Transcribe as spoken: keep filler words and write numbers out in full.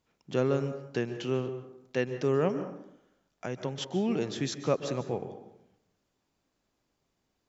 Jalan Tenteram, Ai Tong School, and Swiss Club Singapore.